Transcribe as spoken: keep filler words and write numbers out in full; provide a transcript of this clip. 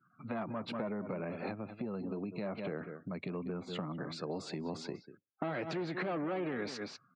that much better, but I have a feeling the week after might get a little bit stronger. So we'll see. We'll see. All right, threes and crowd writers.